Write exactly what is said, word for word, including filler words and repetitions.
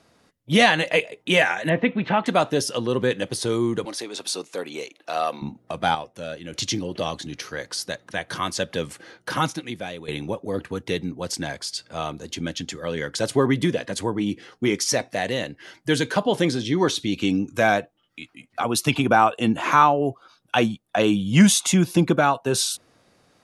Yeah, and I, yeah, and I think we talked about this a little bit in episode, I want to say it was episode thirty-eight, um, about the, you know, teaching old dogs new tricks, that that concept of constantly evaluating what worked, what didn't, what's next, um, that you mentioned to earlier, because that's where we do that. That's where we we accept that in. There's a couple of things as you were speaking that I was thinking about in how I I used to think about this